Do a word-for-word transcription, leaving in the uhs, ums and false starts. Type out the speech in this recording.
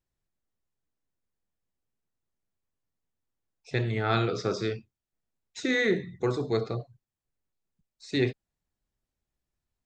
Genial, o sea, sí. Sí, por supuesto. Sí,